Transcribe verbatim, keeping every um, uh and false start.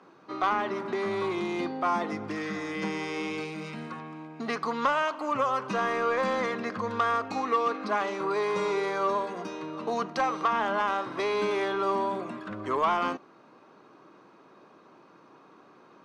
Pali day, pali day. Ndikumakulota iwe, ndikumakulota iwe. Utavala velo, yo wala